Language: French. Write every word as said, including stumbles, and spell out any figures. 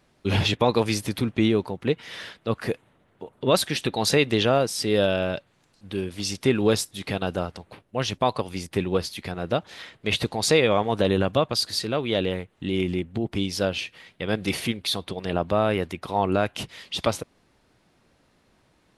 J'ai pas encore visité tout le pays au complet. Donc, euh, moi, ce que je te conseille déjà, c'est euh, de visiter l'ouest du Canada. Donc, moi, j'ai pas encore visité l'ouest du Canada, mais je te conseille vraiment d'aller là-bas parce que c'est là où il y a les, les, les beaux paysages. Il y a même des films qui sont tournés là-bas. Il y a des grands lacs. Je sais pas si